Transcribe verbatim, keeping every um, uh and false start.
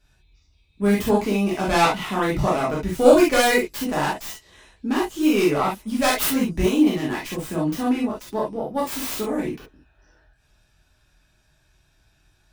We're talking about Harry Potter, but before we go to that, Matthew, I've, you've actually been in an actual film. Tell me what's what, what what's the story?